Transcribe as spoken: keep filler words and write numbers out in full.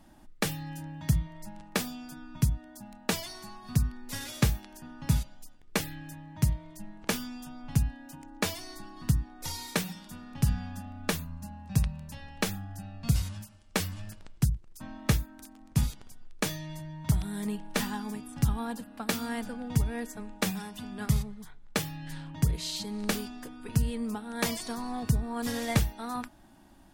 Funny how it's hard to find the words sometimes, you know. Wishing we could read minds, don't wanna let off